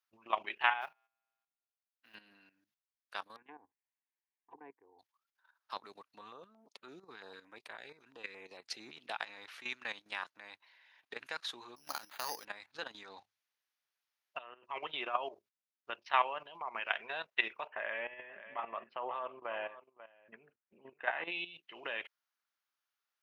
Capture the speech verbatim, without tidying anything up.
lòng vị tha á. Ừm, cảm ơn nhá. Hôm nay, kiểu, học được một mớ thứ về mấy cái vấn đề giải trí hiện đại này, phim này, nhạc này, đến các xu hướng mạng xã hội này, rất là nhiều. Ờ, hông có gì đâu. Lần sau á, nếu mà mày rảnh á, thì có thể bàn luận sâu hơn về những những cái chủ đề